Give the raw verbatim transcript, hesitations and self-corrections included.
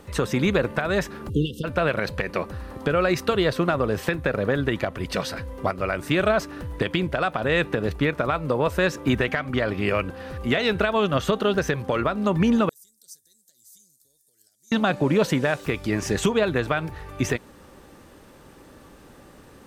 derechos y libertades, una falta de respeto. Pero la historia es una adolescente rebelde y caprichosa. Cuando la encierras, te pinta la pared, te despierta dando voces y te cambia el guión. Y ahí entramos nosotros desempolvando mil novecientos setenta y cinco con la misma curiosidad que quien se sube al desván y se...